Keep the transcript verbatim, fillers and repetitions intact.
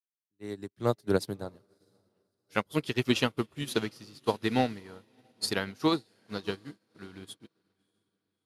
les les plaintes de la semaine dernière. J'ai l'impression qu'il réfléchit un peu plus avec ses histoires d'aimants, mais heu, c'est la même chose, on a déjà vu le le ce